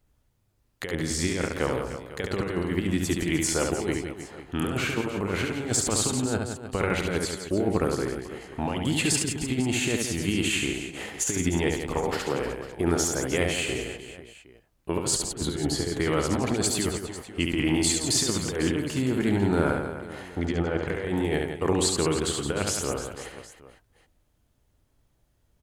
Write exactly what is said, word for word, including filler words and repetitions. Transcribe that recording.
Как зеркало, которое вы видите перед собой, наше воображение способно порождать образы, магически перемещать вещи, соединять прошлое и настоящее. Воспользуемся этой возможностью и перенесемся в далекие времена, где на окраине русского государства